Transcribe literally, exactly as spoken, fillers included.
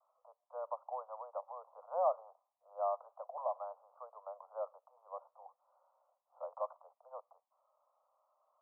et Baskonia võidab võõrsil Reali ja Kristjan Kullamäe siis võidumängus Real Betisi vastu sai kaksteist minutit.